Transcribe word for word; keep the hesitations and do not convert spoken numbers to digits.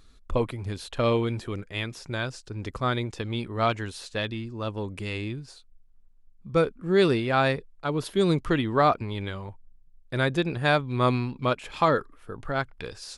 poking his toe into an ant's nest and declining to meet Roger's steady, level gaze. "But really, I, I was feeling pretty rotten, you know, and I didn't have mum much heart for practice."